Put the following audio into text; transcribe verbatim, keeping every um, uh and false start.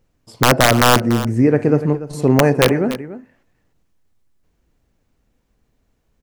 سمعت عنها، دي جزيرة كده في نص المايه تقريبا.